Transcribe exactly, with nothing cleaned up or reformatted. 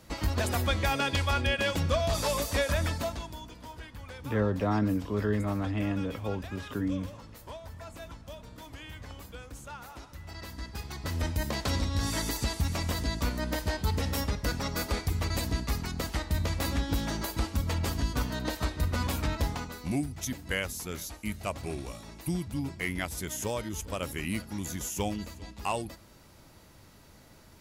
There are diamonds glittering on the hand that holds the screen. Multipeças Itaboa. Tudo em acessórios para veículos e som alto.